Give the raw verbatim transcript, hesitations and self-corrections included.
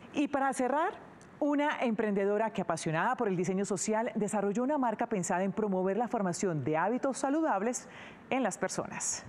Y para cerrar, una emprendedora que, apasionada por el diseño social, desarrolló una marca pensada en promover la formación de hábitos saludables en las personas.